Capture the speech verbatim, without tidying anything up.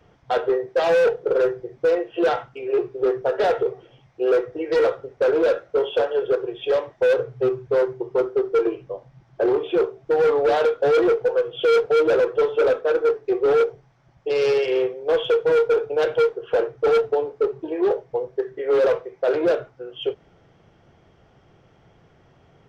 atentado, resistencia y desacato. Le pide a la Fiscalía dos años de prisión por estos supuestos delitos. El juicio tuvo lugar hoy, o comenzó hoy a las dos de la tarde, quedó, eh, no se puede terminar porque faltó un testigo, un testigo de la Fiscalía. Su